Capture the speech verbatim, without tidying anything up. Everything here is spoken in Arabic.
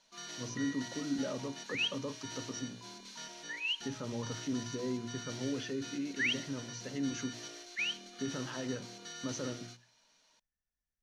نظرته لكل أدق أدق التفاصيل، تفهم هو تفكيره ازاي، وتفهم هو شايف ايه اللي احنا مستحيل نشوفه. تفهم حاجة مثلا